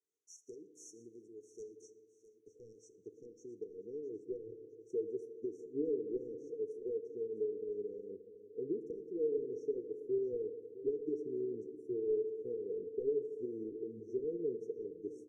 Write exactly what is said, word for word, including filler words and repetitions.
states, individual states across the country that are there as well. So just this real rush of sports gambling going on. And we've talked about on the show before what this means for Canada, both the enjoyment of the